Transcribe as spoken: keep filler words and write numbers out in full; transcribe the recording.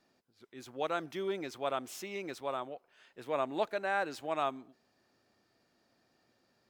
Is, is what I'm doing, is what I'm seeing, is what I'm, is what I'm looking at, is what I'm